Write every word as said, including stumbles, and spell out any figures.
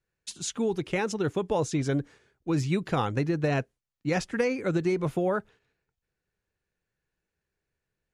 school to cancel their football season was UConn. They did that yesterday or the day before.